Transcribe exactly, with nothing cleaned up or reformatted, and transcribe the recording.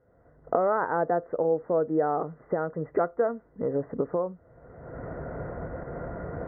Alright, uh, that's all for the uh, sound constructor, as I said before.